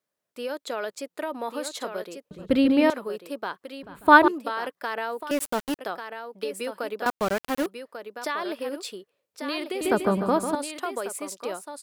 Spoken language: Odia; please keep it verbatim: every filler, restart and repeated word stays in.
ଜାତୀୟ ଚଳଚ୍ଚିତ୍ର ମହୋତ୍ସବରେ ପ୍ରିମିୟର ହୋଇଥିବା ଫନ୍ ବାର୍ କାରାଓକେ ସହିତ ଡେବ୍ୟୁ କରିବା ପରଠାରୁ ଚାଲ୍ ହେଉଛି ନିର୍ଦ୍ଦେଶକଙ୍କ ଷଷ୍ଠ ବୈଶିଷ୍ଟ୍ୟ।